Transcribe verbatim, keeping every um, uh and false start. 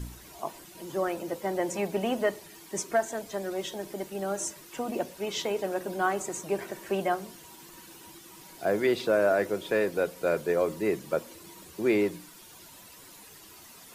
of enjoying independence. You believe that this present generation of Filipinos truly appreciate and recognize this gift of freedom? I wish uh, I could say that uh, they all did, but we